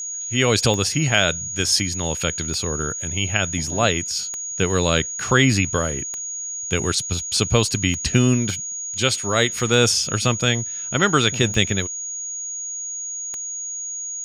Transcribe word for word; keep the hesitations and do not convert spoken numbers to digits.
he always told us he had this seasonal affective disorder, and he had these lights that were like crazy bright that were sp- supposed to be tuned just right for this or something. I remember as a kid thinking it